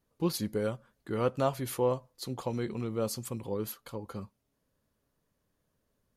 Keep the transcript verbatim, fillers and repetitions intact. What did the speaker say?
Bussi Bär gehört nach wie vor zum Comic-Universum von Rolf Kauka.